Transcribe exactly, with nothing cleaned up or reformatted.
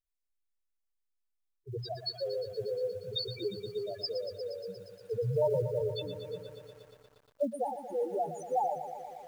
Exactly, yes, yes.